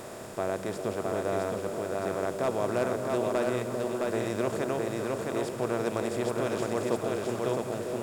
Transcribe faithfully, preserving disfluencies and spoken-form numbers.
para que esto se pueda, esto se pueda llevar a cabo. Hablar de un valle de hidrógeno es poner de manifiesto el esfuerzo conjunto